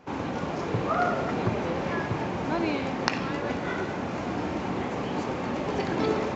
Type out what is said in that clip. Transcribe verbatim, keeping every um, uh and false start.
何？